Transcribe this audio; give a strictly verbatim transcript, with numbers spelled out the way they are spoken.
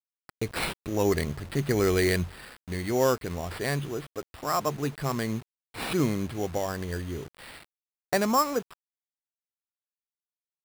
exploding, particularly in New York and Los Angeles, but probably coming soon to a bar near you. And among the